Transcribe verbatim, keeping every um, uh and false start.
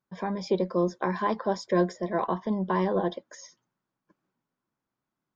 Pharmaceuticals are high-cost drugs that are often biologics.